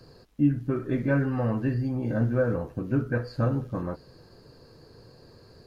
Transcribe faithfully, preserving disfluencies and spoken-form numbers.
Il peut également désigner un duel entre deux personnes comme un